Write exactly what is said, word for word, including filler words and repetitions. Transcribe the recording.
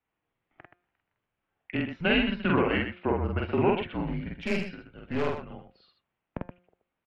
Its name is derived from the mythological leader Jason of the Argonauts.